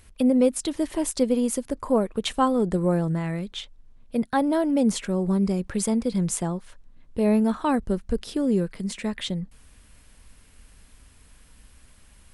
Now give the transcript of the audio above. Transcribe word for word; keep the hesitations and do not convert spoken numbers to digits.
In the midst of the festivities of the court which followed the royal marriage, an unknown minstrel one day presented himself, bearing a harp of peculiar construction.